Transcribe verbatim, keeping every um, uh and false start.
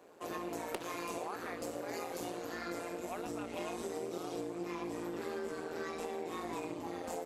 bỏ hàng bỏ lắm mà